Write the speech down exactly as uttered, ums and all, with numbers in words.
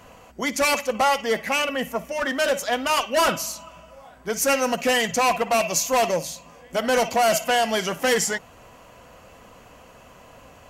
We talked about the economy for forty minutes, and not once did Senator McCain talk about the struggles that middle-class families are facing.